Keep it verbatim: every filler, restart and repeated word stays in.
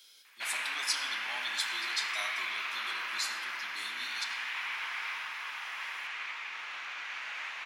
La fatturazione di buoni di spesa accettati relativi all'acquisto di tutti i beni